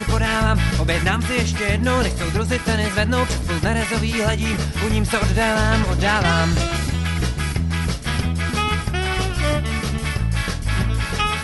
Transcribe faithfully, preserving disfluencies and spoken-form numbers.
Podávám, objednám si ještě jednou, nechcou druzy ceny zvednou, přes pult nerezový hledím, u ním se oddávám, oddávám.